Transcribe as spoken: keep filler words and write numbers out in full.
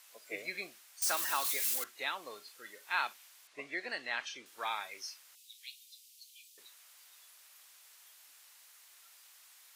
Okay. If you can somehow get more downloads for your app, then you're going to naturally rise